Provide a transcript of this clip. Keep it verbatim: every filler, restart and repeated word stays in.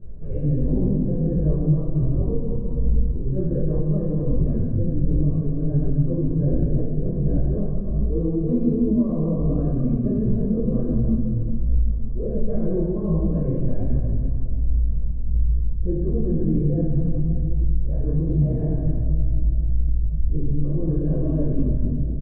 فإن الموت ثبت الله القول وثبت الله يوم القيامة، ثبت الله الكلام القول ثابت حتى يوم الآخرة، ويضل الله الظالمين ثبت الظالمين ويفعل الله ما يشاء. تدعون في ناس كانوا في الحياة يسمعون الأغاني